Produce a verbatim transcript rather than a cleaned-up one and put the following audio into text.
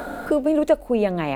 คือไม่รู้จะคุยยังไง